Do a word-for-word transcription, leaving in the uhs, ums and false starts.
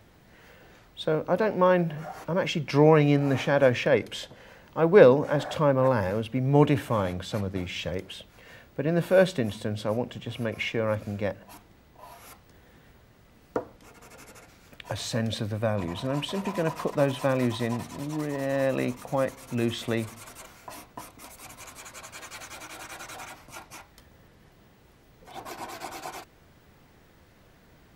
So I don't mind, I'm actually drawing in the shadow shapes. I will, as time allows, be modifying some of these shapes, but in the first instance I want to just make sure I can get a sense of the values, and I'm simply going to put those values in really quite loosely.